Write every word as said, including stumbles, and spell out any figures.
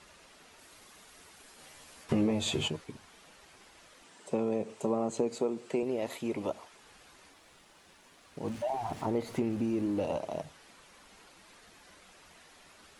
ماشي شكرا. تمام، طب انا هسألك سؤال تاني اخير بقى، وده هنختم بيه ال-